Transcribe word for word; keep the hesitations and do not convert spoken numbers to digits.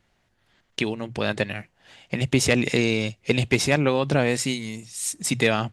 que uno pueda tener. En especial, eh, en especial luego otra vez si, si te vas